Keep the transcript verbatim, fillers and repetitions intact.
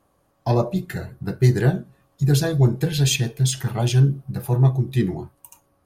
A la pica, de pedra, hi desaigüen tres aixetes que ragen de forma contínua.